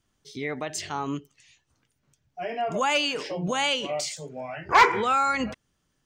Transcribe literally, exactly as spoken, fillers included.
here, but um, wait, wait, learn.